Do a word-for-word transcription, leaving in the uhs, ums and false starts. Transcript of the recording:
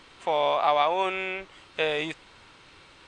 for our own uh,